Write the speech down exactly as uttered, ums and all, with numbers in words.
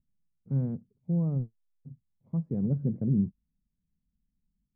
เออเพราะว่าข้อเสียมันก็คือการได้ยิน